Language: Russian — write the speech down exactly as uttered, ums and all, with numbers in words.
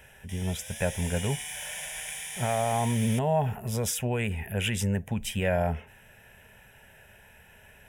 в девяносто пятом году. Но за свой жизненный путь я